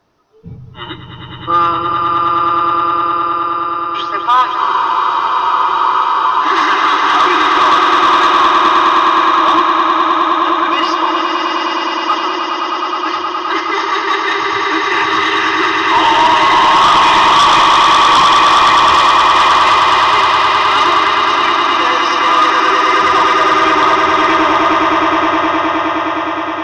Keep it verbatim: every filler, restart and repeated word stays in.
Euh... Je sais pas. Ah oui, d'accord. Un peu méchant.